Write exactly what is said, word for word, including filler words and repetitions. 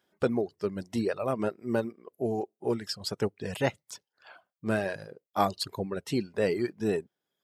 en motor med delarna men, men och, och liksom sätta ihop det rätt med allt som kommer det till. Det är ju det,